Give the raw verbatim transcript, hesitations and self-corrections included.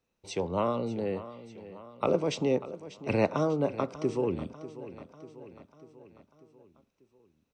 emocjonalny, ale właśnie realne akty woli.